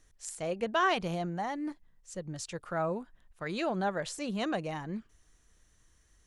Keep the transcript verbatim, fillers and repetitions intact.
"Say good-bye to him, then," said Mister Crow, "for you'll never see him again."